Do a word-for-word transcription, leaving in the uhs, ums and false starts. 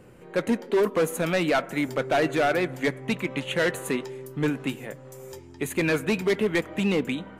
कथित तौर पर समय यात्री बताए जा रहे व्यक्ति की टी शर्ट से मिलती है। इसके नजदीक बैठे व्यक्ति ने भी